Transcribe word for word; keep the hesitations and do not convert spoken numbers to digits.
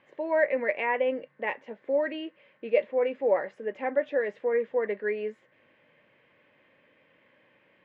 four, and we're adding that to forty, you get forty-four. So the temperature is forty-four degrees